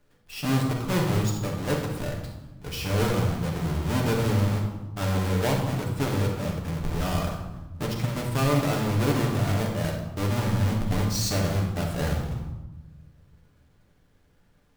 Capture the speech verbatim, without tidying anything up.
She is the co-host of Lake Effect, the show on W W L and the Milwaukee affiliate of N P R, which can be found on the radio dial at eighty-nine point seven F M.